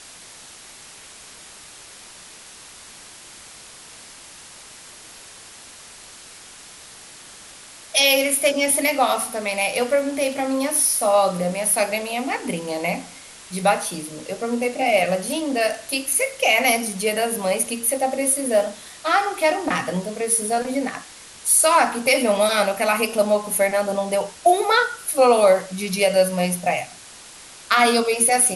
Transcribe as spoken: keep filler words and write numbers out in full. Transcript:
É, eles têm esse negócio também, né? Eu perguntei pra minha sogra, minha sogra é minha madrinha, né? De batismo. Eu perguntei pra ela, Dinda, o que que você quer, né? De Dia das Mães, o que que você tá precisando? Ah, não quero nada, não tô precisando de nada. Só que teve um ano que ela reclamou que o Fernando não deu uma flor de Dia das Mães pra ela. Aí eu pensei assim,